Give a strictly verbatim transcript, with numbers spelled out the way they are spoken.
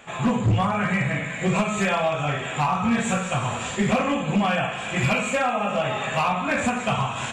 रुख घुमा रहे हैं, उधर से आवाज आई आपने सच कहा, इधर रुख घुमाया, इधर से आवाज आई आपने सच कहा।